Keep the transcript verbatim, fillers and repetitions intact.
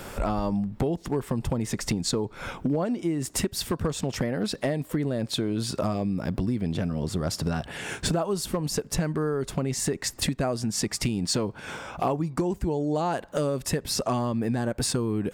Um, both were from twenty sixteen. So one is tips for personal trainers and freelancers, um, I believe in general is the rest of that. So that was from September twenty-sixth, twenty sixteen. So uh, we go through a lot of tips um, in that episode